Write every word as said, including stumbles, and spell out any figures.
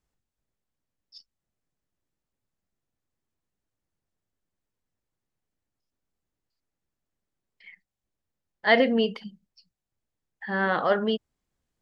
अरे मीठे। हाँ और मीठे।